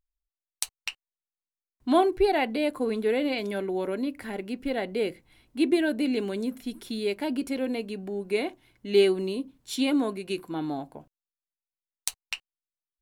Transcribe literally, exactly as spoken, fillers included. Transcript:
Mon piero adek owinjore ne nyoluoro ni kargi piero adek gibiro dhi limo nyithi kiye ka gitero negi buge, lewni, chiemo gi gik mamoko.